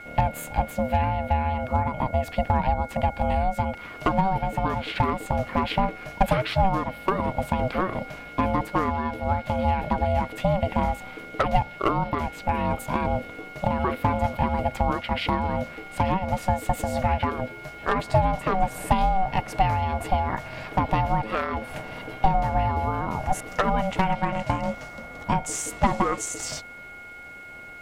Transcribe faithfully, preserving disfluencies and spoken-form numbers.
It's, it's very, very important that these people are able to get the news, and although it is a lot of stress and pressure, it's actually a lot of fun at the same time. And that's why I love working here at W F T, because I get all of that experience, and you know, my friends and family get to watch our show and say, hey, this is, this is a great job. Our students have the same experience here that they would have in the real world. I wouldn't trade it for anything. It's the best.